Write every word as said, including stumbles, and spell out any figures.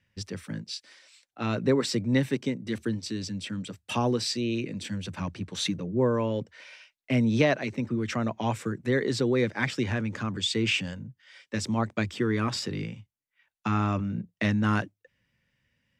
difference. Uh, there were significant differences in terms of policy, in terms of how people see the world. And yet, I think we were trying to offer, there is a way of actually having conversation that's marked by curiosity um, and not